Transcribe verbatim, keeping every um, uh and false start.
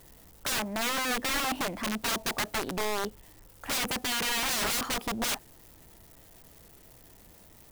ก่อนหน้านี้ก็เลยเห็นทำตัวปกติดีใครจะไปรู้ว่าเขาคิดแบบ